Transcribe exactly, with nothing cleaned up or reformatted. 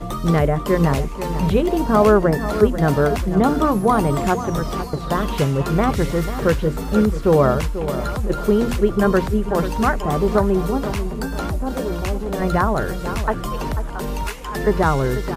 Night after night, J D Power ranked Sleep Number number one in customer satisfaction with mattresses purchased in-store. The Queen Sleep Number C four Smart Bed is only one hundred ninety-nine dollars. one hundred dollars.